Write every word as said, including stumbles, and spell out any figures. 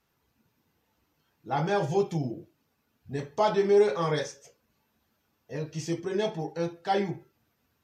La mère vautour n'est pas demeurée en reste. Elle qui se prenait pour un caillou